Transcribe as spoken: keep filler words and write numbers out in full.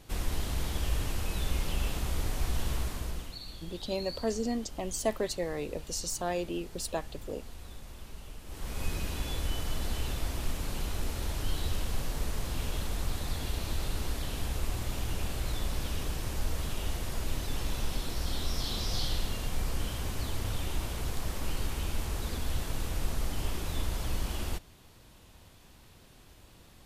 He became the president and secretary of the society, respectively.